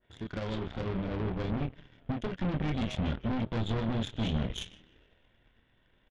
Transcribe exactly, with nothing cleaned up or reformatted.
После кровавой Второй мировой войны не только неприлично, но и позорно стыдно.